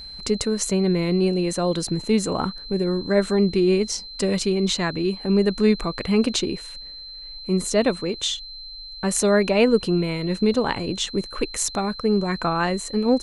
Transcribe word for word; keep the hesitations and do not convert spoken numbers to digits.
to have seen a man nearly as old as Methuselah, with a reverend beard, dirty and shabby, and with a blue pocket handkerchief. Instead of which, I saw a gay-looking man of middle age with quick, sparkling black eyes and all